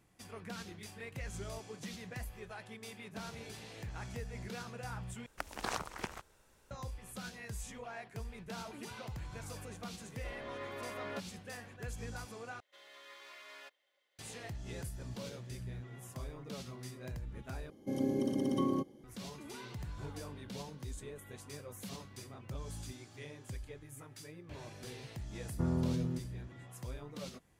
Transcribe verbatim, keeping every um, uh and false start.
Drogami, beatmakerzy obudzili bestie takimi bitami. A kiedy gram rap, czuję opisanie jest siła, jaką mi dał hip-hop. Też o coś walczyć wiem, o nich chcą zabrać ci ten, lecz nie dadzą rap. Jestem bojownikiem, swoją drogą idę. Pytają skąd mówią mi błądzisz, jesteś nierozsądny. Mam dość ich, wiem, że kiedyś zamknę im mordy. Jestem bojownikiem, swoją drogą